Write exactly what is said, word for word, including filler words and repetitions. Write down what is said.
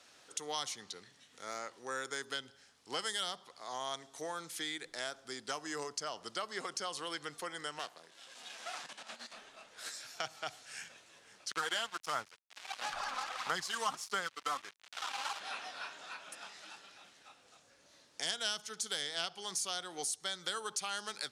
to Washington, uh, where they've been living it up on corn feed at the W Hotel. The W Hotel's really been putting them up. It's great advertising. Makes you want to stay at the W. And after today, Apple Insider will spend their retirement at